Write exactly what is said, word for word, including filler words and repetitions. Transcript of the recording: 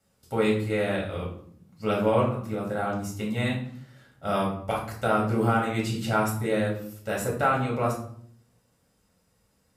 spojek je vlevo na té laterální stěně, pak ta druhá největší část je v té septální oblasti,